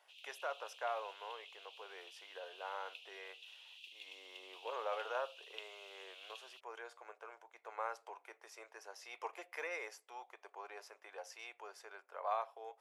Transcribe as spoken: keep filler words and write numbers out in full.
que está atascado, ¿no? Y que no puede seguir adelante. Y bueno, la verdad, eh, no sé si podrías comentarme un poquito más por qué te sientes así, por qué crees tú que te podrías sentir así. Puede ser el trabajo,